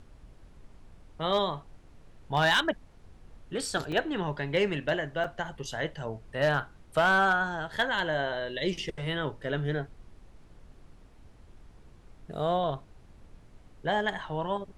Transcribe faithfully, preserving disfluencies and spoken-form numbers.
اه. ما هو يا عم لسه يا ابني، ما هو كان جاي من البلد بقى بتاعته ساعتها وبتاع، فخد على العيشة هنا والكلام هنا. اه. لا لا حوارات.